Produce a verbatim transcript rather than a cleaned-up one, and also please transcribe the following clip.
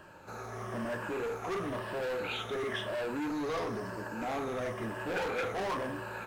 And I could, couldn't afford steaks, I really loved them. But now that I can afford them,